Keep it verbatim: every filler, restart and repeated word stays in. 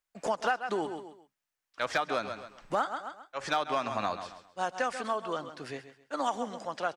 O contrato do... É o final do ano. Hã? É o final do ano, Ronaldo. Vai até o final do ano, tu vê. Eu não arrumo um contrato